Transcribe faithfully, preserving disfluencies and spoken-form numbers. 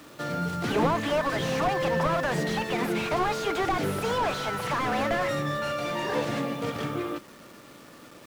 You won't be able to shrink and grow those chickens unless you do that sea mission, Skylander.